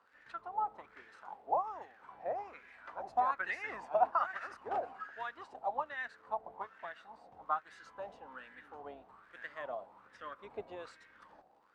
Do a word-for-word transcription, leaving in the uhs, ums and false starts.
Whoa, hey, that's Japanese. Wow, that's good. Well, I just I wanted to ask a couple quick questions about the suspension ring before we put the head on. So if you could just